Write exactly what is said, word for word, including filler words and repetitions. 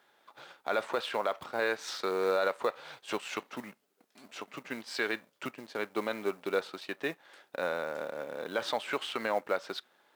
à la fois sur la presse, euh, à la fois sur, sur, tout, sur toute, une série, toute une série de domaines de, de la société, euh, la censure se met en place. Est-ce